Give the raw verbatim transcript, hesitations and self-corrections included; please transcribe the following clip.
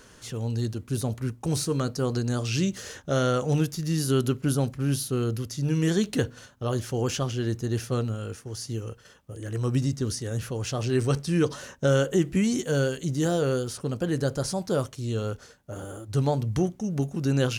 On est de plus en plus consommateur d'énergie, euh, on utilise de plus en plus euh, d'outils numériques. Alors il faut recharger les téléphones, il euh, faut aussi, euh, il y a les mobilités aussi, hein, il faut recharger les voitures. Euh, et puis euh, il y a euh, ce qu'on appelle les data centers qui euh, euh, demandent beaucoup, beaucoup d'énergie.